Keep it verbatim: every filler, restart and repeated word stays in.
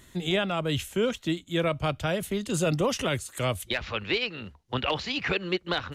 Ehren, aber ich fürchte, Ihrer Partei fehlt es an Durchschlagskraft. Ja, von wegen. Und auch Sie können mitmachen.